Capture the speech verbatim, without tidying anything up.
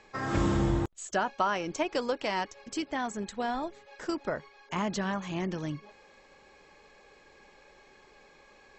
Stop by and take a look at two thousand twelve Cooper. Agile handling,